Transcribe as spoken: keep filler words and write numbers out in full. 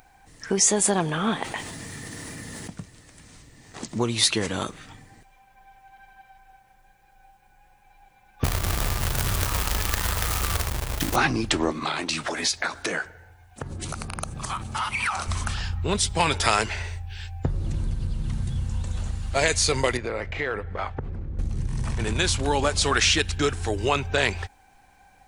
Who says that I'm not? What are you scared of? Do I need to remind you what is out there? Once upon a time, I had somebody that I cared about. And in this world, that sort of shit's good for one thing.